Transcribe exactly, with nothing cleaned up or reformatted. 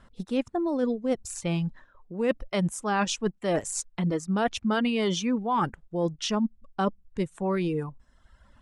He gave them a little whip, saying, "Whip and slash with this, and as much money as you want will jump up before you."